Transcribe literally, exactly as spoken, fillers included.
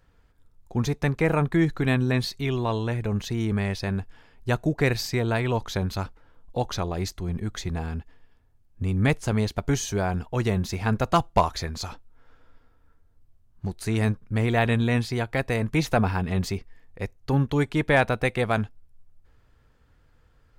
Kun sitten kerran Kyyhkynen lensi illan lehdon siimeesen ja kukersi siellä iloksensa, oksalla istuin yksinään, niin metsämiespä pyssyään ojensi häntä tappaaksensa. Mut siihen meiläiden lensi ja käteen pistämähän ensi, et tuntui kipeätä tekevän.